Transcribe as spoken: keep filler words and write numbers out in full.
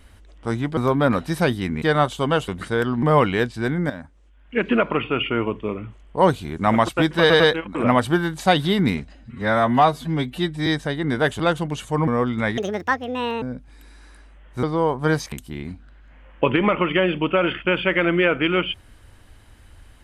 Το γήπεδο δεδομένο, τι θα γίνει? Και ένα στο μέσο, τι θέλουμε όλοι, έτσι δεν είναι? Γιατί να προσθέσω εγώ τώρα? Όχι, να μας πείτε, να μας πείτε τι θα γίνει. Για να μάθουμε εκεί τι θα γίνει. Εντάξει, τουλάχιστον που συμφωνούμε όλοι να γίνει. Είναι... Εδώ βρέθηκε εκεί. Ο Δήμαρχος Γιάννης Μπουτάρης χθες έκανε μία δήλωση